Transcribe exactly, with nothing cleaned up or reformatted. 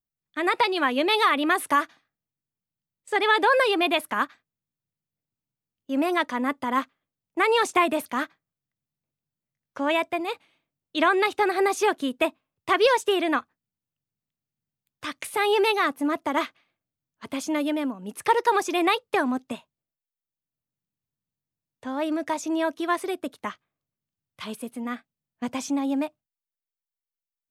あなたには夢がありますか？それはどんな夢ですか？夢が叶ったら何をしたいですか？こうやってね、いろんな人の話を聞いて旅をしているの。たくさん夢が集まったら私の夢も見つかるかもしれないって思って。遠い昔に置き忘れてきた大切な私の夢。